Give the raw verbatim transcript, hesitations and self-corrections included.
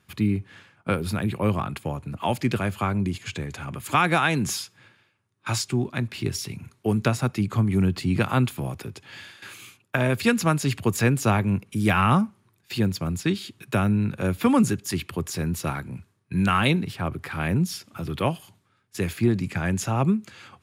auf die, äh, das sind eigentlich eure Antworten, auf die drei Fragen, die ich gestellt habe. Frage eins. Hast du ein Piercing? Und das hat die Community geantwortet. Äh, vierundzwanzig Prozent sagen ja, vierundzwanzig. Dann äh, fünfundsiebzig Prozent sagen nein, ich habe keins. Also doch sehr viele, die keins haben.